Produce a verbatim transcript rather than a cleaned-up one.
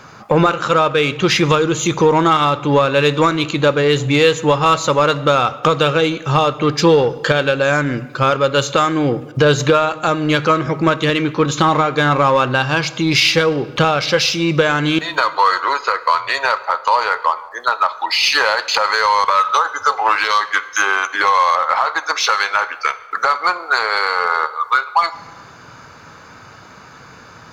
عمر خرابەی تووشی ڤایرۆسی کۆڕۆنا هاتووە لە لێدوانێکیدا بە ئێس بی ئێس وەها سەبارەت بە قەدەغەی هاتوچۆ کە لەلایەن کاربەدەستان و دەستگا ئەمنیەکان حکوومەتی هەرێمی کوردستان ڕاگەیەنراوە لە هەشتی شەو تا شەشی بەیانی دینە ڤایرۆسەکان دینە پەتایەکان دینە نەخۆشیە شەوێوەبەردار بیتم ڕۆژێوە گرتێ یا هەبیتم شەوێ نەبیتن من